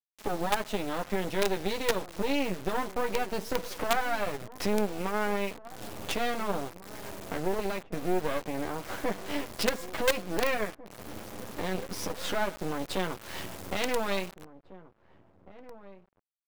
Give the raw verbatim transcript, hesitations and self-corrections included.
for watching. I hope you enjoyed the video. Please don't forget to subscribe to my channel. I really like to do that, you know. Just click there and subscribe to my channel. Anyway,